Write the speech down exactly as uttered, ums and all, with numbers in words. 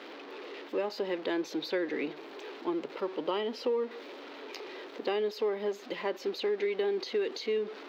We also have done some surgery on the purple dinosaur. The dinosaur has had some surgery done to it too.